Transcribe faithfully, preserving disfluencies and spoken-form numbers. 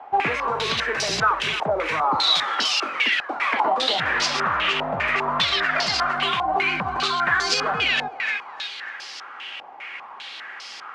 This revolution cannot be televised.